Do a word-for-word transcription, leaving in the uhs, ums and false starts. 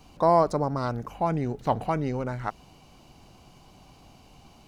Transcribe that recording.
ก็จะประมาณข้อนิ้วสองข้อนิ้วนะครับ